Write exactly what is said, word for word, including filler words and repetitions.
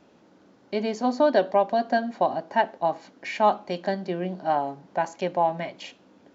it is also the proper term for a type of shot taken during a basketball match